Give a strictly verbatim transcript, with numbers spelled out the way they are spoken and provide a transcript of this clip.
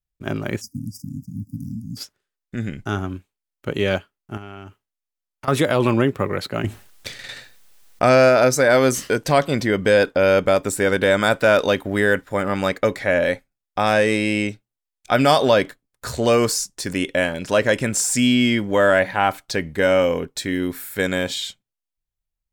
and like it's, mm-hmm. um, but yeah, uh, how's your Elden Ring progress going? Uh, I was like, I was talking to you a bit uh, about this the other day. I'm at that like weird point where I'm like, okay, I, I'm not like close to the end. Like I can see where I have to go to finish